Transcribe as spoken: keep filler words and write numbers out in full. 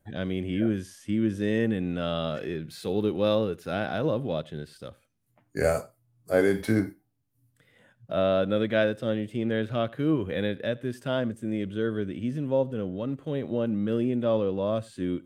I mean, he yeah. was he was in and uh, it sold it well. It's I, I love watching this stuff. Yeah, I did too. Uh, another guy that's on your team there is Haku, and it, at this time, it's in the Observer that he's involved in a one point one million dollar lawsuit